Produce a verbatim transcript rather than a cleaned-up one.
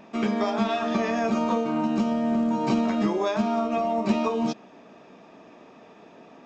If I had a boat, I'd go out on the ocean.